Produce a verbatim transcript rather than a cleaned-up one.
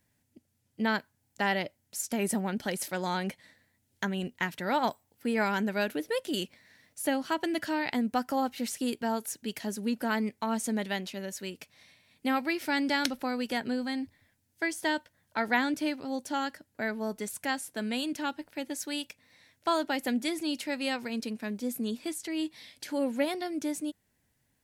Not that it stays in one place for long. I mean, after all, we are on the road with Mickey. So hop in the car and buckle up your seat belts because we've got an awesome adventure this week. Now, a brief rundown before we get moving. First up, our roundtable talk where we'll discuss the main topic for this week, followed by some Disney trivia ranging from Disney history to a random Disney